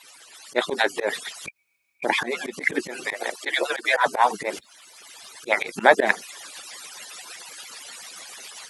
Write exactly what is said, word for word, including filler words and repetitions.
ياخدها الداخل. راح هنيجي فكرة إن تريوري بيلعب معاهم تاني، يعني مدى